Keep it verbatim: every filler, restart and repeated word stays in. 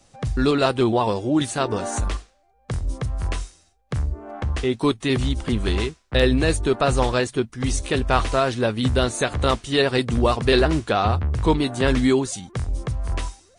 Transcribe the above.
Lola de War roule sa bosse. Et côté vie privée, elle n'est pas en reste puisqu'elle partage la vie d'un certain Pierre-Édouard Bellanca, comédien lui aussi.